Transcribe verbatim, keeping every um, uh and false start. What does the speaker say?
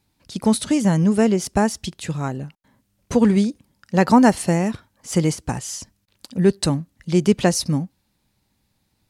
qui construisent un nouvel espace pictural. Pour lui, la grande affaire, c'est l'espace, le temps, les déplacements.